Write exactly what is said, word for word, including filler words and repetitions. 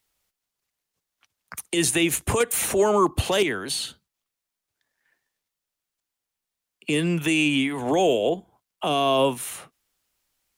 is they've put former players in the role of